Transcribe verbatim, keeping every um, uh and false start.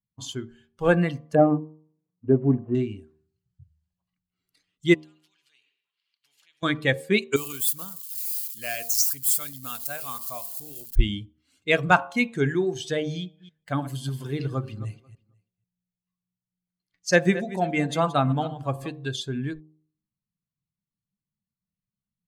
Prenez le temps de vous le dire. Il est temps de vous lever. Vous ferez un café, heureusement. La distribution alimentaire a encore cours au pays. Et remarquez que l'eau jaillit quand vous ouvrez le robinet. Savez-vous combien de gens dans le monde profitent de ce luxe?